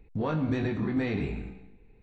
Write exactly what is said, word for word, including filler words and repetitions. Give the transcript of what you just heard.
One minute remaining.